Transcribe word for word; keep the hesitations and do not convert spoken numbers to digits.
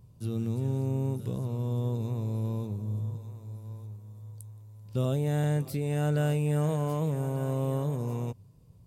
ذنوبا لا يأتي علي